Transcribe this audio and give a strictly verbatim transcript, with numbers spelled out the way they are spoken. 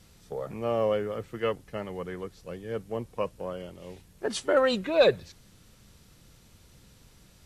for? No, I, I forgot kind of what he looks like. He had one pup eye, I know. That's very good.